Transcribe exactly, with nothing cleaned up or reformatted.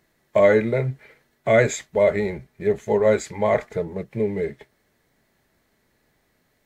այլն այս պահին, երբ որ այս մարդը մտնում է